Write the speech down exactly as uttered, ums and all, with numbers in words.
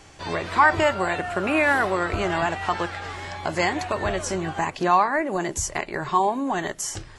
red carpet, we're at a premiere, we're, you know, at a public event, but when it's in your backyard, when it's at your home, when it's